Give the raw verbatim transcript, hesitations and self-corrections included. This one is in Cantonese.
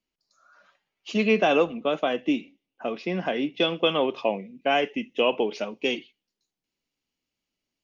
司機大佬唔該快啲，頭先喺將軍澳唐人街跌咗部手機